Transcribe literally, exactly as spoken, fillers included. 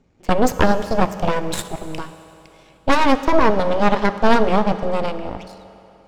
Temiz bağımsız etkilenmiş durumda. Yani tam anlamıyla rahatlayamıyor ve dinlenemiyoruz.